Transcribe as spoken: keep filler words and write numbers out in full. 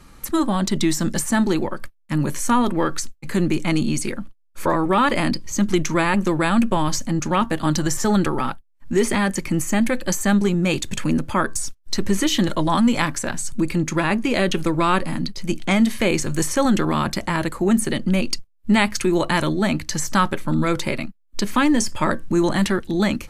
Let's move on to do some assembly work, and with SolidWorks, it couldn't be any easier. For our rod end, simply drag the round boss and drop it onto the cylinder rod. This adds a concentric assembly mate between the parts. To position it along the axis, we can drag the edge of the rod end to the end face of the cylinder rod to add a coincident mate. Next, we will add a link to stop it from rotating. To find this part, we will enter link